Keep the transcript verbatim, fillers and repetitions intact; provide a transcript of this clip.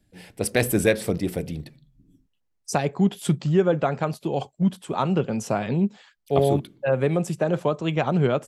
das Beste selbst von dir verdient. Sei gut zu dir, weil dann kannst du auch gut zu anderen sein. Und äh, wenn man sich deine Vorträge anhört,